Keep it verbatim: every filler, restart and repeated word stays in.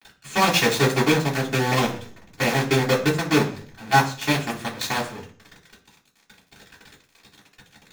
Frances says the winter has been mild. There has been but little wind, and that's cheerful from the southward.